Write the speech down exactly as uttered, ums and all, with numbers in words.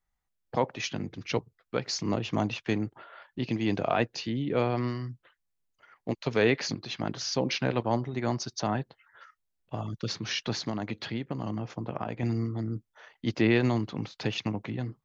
praktisch den, den Job wechseln. Ne? Ich meine, ich bin irgendwie in der I T ähm, unterwegs und ich meine, das ist so ein schneller Wandel die ganze Zeit. Äh, dass, dass man ein Getriebener, ne, von der eigenen Ideen und, und Technologien.